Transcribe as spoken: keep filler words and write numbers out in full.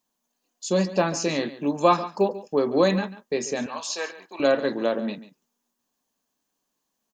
Su estancia en el club vasco fue buena pese a no ser titular regularmente.